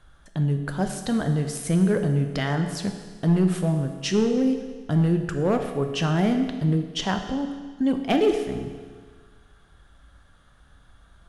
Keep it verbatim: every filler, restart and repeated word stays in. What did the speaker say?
A new custom, a new singer, a new dancer, a new form of jewelry, a new dwarf or giant, a new chapel, a new anything.